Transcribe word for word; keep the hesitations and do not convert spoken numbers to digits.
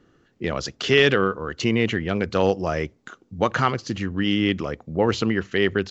you know, as a kid or, or a teenager, young adult, like what comics did you read? Like what were some of your favorites?